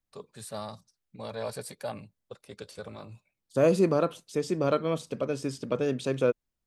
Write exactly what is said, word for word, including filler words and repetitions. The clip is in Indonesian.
untuk bisa merealisasikan pergi ke Jerman? Saya sih berharap, saya sih berharap memang secepatnya sih, secepatnya bisa bisa